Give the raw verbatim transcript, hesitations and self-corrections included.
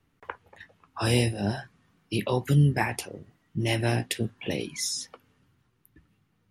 However, the open battle never took place.